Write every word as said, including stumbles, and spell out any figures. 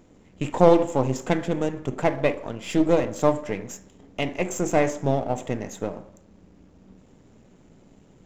He called for his countrymen to cut back on sugar and soft drinks and exercise more often as well.